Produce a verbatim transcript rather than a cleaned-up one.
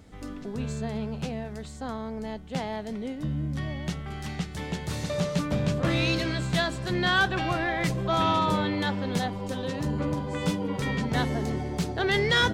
We sang every song that Javi knew. Freedom's just another word for nothing left to lose. Nothing, I mean nothing.